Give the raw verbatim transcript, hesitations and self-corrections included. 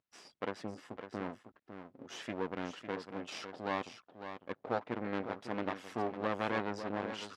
Parecem um foguetão. Os filabrancos parecem muito chocolate. A qualquer momento vai começar a mandar fogo, lá varedas enormes de